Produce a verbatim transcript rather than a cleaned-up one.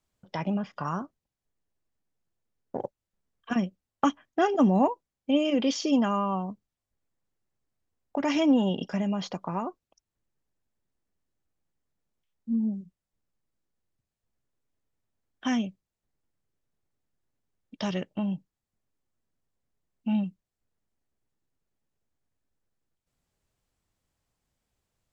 ってありますか？はい。あ、何度も。ええー、嬉しいな。ここら辺に行かれましたか？うん。はい。小樽。うん。うん。